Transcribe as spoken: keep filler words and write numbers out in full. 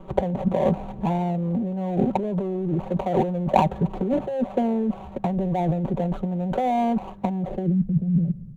principles. Um, you know, globally we support women's access to resources, ending violence against women and girls, and serving